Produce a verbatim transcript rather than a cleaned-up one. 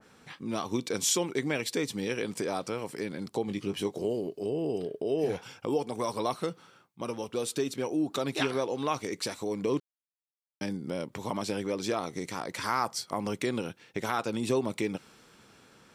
Nou goed, en soms, ik merk steeds meer in het theater of in, in comedyclubs ook, oh, oh, oh. Ja. Er wordt nog wel gelachen, maar er wordt wel steeds meer, oeh, kan ik hier ja. wel om lachen? Ik zeg gewoon dood. In mijn uh, programma zeg ik wel eens, ja, ik, ik haat andere kinderen. Ik haat er niet zomaar kinderen.